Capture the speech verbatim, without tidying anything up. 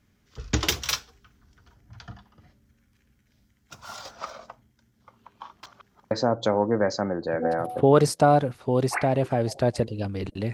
जैसा आप चाहोगे वैसा मिल जाएगा यहाँ पे। फोर स्टार फोर स्टार या फाइव स्टार चलेगा मेरे लिए।